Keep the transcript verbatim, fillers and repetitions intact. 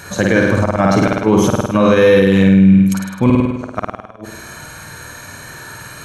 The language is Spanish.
O sea, que después a una chica rusa, uno de... Un,